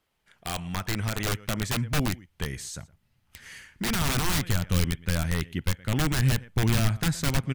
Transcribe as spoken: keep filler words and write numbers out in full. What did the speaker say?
ammatin harjoittamisen puitteissa. Minä olen oikea toimittaja Heikki-Pekka Lumeheppu ja tässä ovat